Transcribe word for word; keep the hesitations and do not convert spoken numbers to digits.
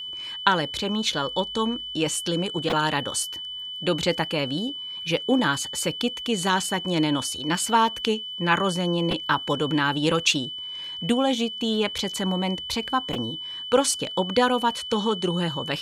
Ale přemýšlel o tom, jestli mi udělá radost. Dobře také ví, že u nás se kytky zásadně nenosí na svátky, narozeniny a podobná výročí. Důležitý je přece moment překvapení, prostě obdarovat toho druhého ve